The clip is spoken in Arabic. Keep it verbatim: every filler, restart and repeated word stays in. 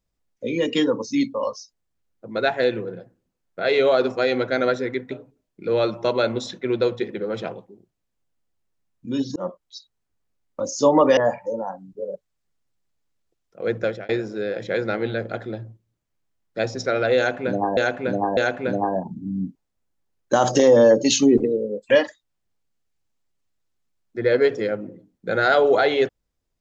هي كده بسيطة أصلا. طب ما ده حلو ده. في اي وقت وفي اي مكان يا باشا تجيب كده اللي هو الطبق النص كيلو ده وتقلب يا باشا على طول. بالظبط. بس هما بيحيل عندنا. طب انت مش عايز مش عايز نعمل لك اكله؟ مش عايز تسال على اي اكله لا اي اكله لا اي لا اكله؟ يا عم. تعرف ت- تشوي فراخ؟ دي لعبتي يا ابني، ده انا او اي